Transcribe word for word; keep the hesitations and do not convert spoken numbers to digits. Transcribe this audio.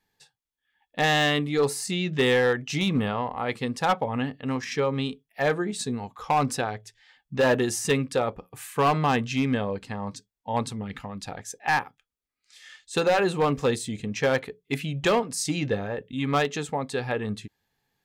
and you'll see there Gmail. I can tap on it and it'll show me every single contact that is synced up from my Gmail account onto my Contacts app. So that is one place you can check. If you don't see that, you might just want to head into